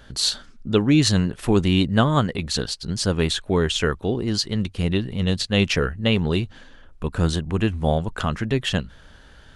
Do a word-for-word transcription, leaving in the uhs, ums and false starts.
The reason for the non-existence of a square circle is indicated in its nature, namely, because it would involve a contradiction.